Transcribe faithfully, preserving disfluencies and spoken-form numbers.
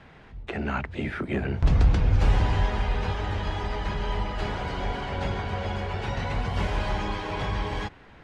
cannot be forgiven.